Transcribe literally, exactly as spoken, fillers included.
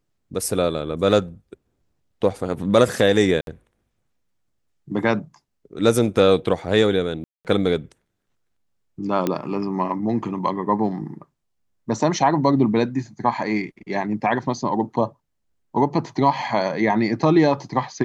بس لا لا لا، بلد تحفة، بلد خيالية يعني. بجد؟ لازم انت تروحها، هي واليابان، كلام بجد. لا لا، لازم، ممكن ابقى اجربهم. بس انا مش عارف برضو البلاد دي تتراح ايه، يعني انت عارف مثلا اوروبا، اوروبا تتراح يعني ايطاليا تتراح